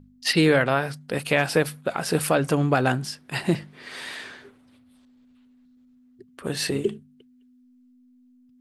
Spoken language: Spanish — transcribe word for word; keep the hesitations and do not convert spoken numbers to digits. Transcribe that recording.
Sí, ¿verdad? Es que hace, hace falta un balance. Pues sí.